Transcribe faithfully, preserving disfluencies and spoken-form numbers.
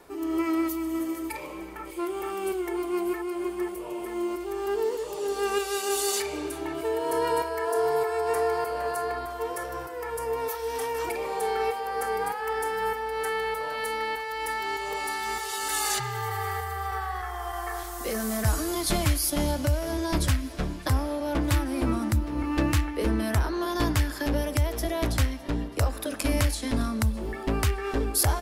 Bilmirəm necə hissəyə bölünəcəm, nə olar nə limanım. Bilmirəm mənə nə xəbər gətirəcək, yoxdur ki heç inamım.